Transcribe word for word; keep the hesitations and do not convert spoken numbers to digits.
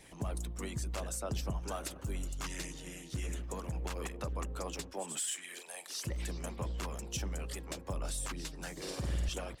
Life's the bricks, c'est dans la salle, j'fais un live de prix. Yeah, yeah, yeah. Bottom boy, t'as pas le cardio pour me suivre, nigga. T'es même pas bonne, tu mérites même pas la suite, nigga.